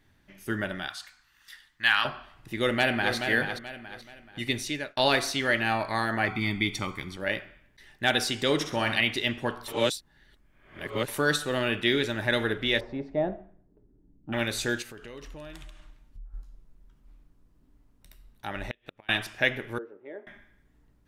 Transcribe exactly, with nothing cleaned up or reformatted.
through MetaMask. Now, if you go to MetaMask, go to MetaMask here, MetaMask, MetaMask. you can see that all I see right now are my B N B tokens, right? Now to see Dogecoin, I need to import the tools. First, what I'm going to do is I'm going to head over to B S C scan. I'm going to search for Dogecoin. I'm going to hit the Binance Pegged version here.